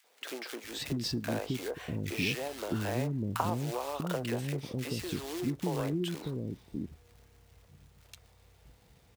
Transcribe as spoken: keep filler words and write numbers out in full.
to introduce it uh, here. J'aimerais avoir un café. This is really polite too.